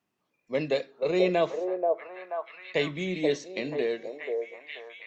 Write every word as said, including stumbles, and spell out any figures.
When the reign of Tiberius ended,